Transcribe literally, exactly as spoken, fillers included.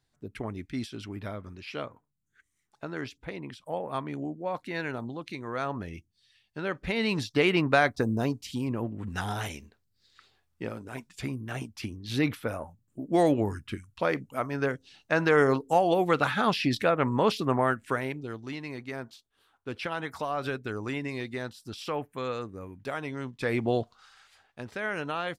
the twenty pieces we'd have in the show. And there's paintings all, I mean, we walk in and I'm looking around me, and there are paintings dating back to nineteen oh nine, you know, nineteen nineteen, Ziegfeld, World War Two, play. I mean, they're, and they're all over the house. She's got them. Most of them aren't framed. They're leaning against the china closet. They're leaning against the sofa, the dining room table. And Theron and I,